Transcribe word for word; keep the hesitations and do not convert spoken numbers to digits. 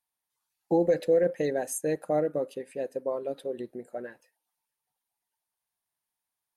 او به طور پیوسته کار با کیفیت بالا تولید میکند.